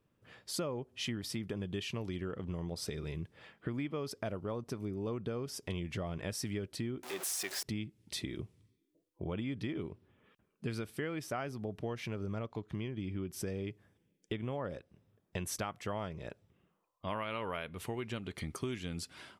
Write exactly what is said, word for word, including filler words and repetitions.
So, she received an additional liter of normal saline. Her levos at a relatively low dose, and you draw an S C V O two, it's sixty-two. What do you do? There's a fairly sizable portion of the medical community who would say, ignore it and stop drawing it. All right, all right. Before we jump to conclusions,